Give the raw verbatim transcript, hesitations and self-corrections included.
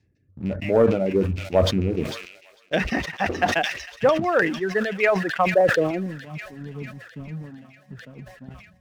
more than I did watching the movies. Don't worry, you're going to be able to come back on and watch the religious film.